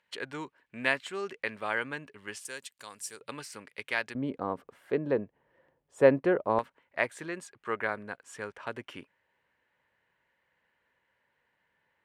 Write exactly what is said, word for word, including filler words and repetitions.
ꯑꯗꯨ natural environment research council ꯑꯃꯁꯨꯡ academy of ꯐꯤꯟꯂꯦꯟꯗ centre of excellence ꯄ꯭ꯔꯣꯒ꯭ꯔꯥꯝꯅ cell ꯊꯥꯗꯈꯤ꯫